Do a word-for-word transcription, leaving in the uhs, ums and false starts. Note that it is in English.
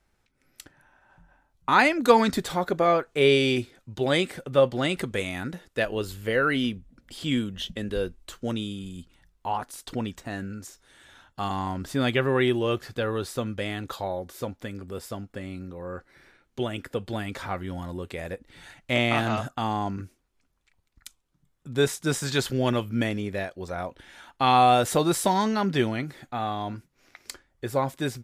I am going to talk about a blank, the blank band that was very huge in the twenty aughts, twenty tens. Um, seemed like everywhere you looked, there was some band called something the something or blank the blank, however you want to look at it. And uh-huh. um, this this is just one of many that was out. Uh, so the song I'm doing um, is off this